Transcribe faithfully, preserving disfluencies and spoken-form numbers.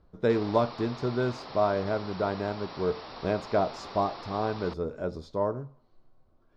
they lucked into this by having the dynamic where Lance got spot time as a as a starter?